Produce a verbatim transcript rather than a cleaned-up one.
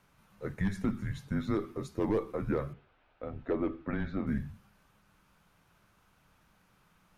Aquesta tristesa estava allà, en cada presa d'ell.